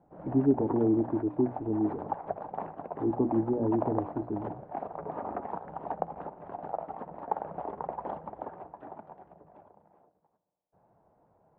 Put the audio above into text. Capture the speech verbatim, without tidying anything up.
Bide berria ireki duzu zuzenbidean. Ohiko bidea egiten hasi zinen.